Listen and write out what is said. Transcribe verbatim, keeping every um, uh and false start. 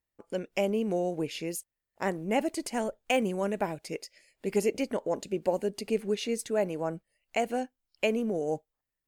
them any more wishes, and never to tell anyone about it, because it did not want to be bothered to give wishes to anyone, ever any more.